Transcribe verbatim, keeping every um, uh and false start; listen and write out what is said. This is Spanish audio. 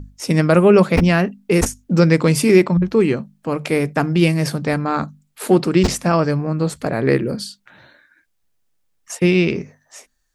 Sin embargo, lo genial es donde coincide con el tuyo, porque también es un tema futurista o de mundos paralelos. Sí,